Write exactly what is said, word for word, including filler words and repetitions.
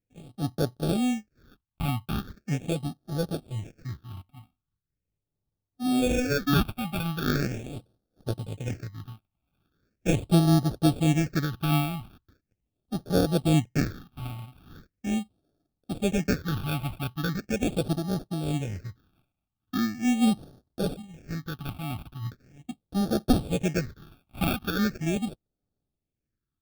und da drin am Bach ist ja die Erde ausgeschüttet. Nee, bist du denn blöd? sagte der Drache wieder. Ach du liebes bisschen gekriegt Nacht. Ich habe den Bach. Hm? Ich werde den Bach nicht rausgeschnitten, dann gibt der Bach für die nächsten Anlage. Das hält der Drache nicht gut. Dieser Bach hatte das Hart seines Lebens